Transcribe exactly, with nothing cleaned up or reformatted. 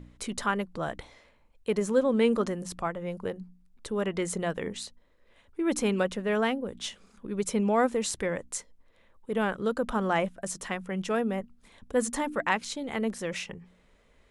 Teutonic blood. It is little mingled in this part of England to what it is in others. We retain much of their language. We retain more of their spirit. We don't look upon life as a time for enjoyment, but as a time for action and exertion.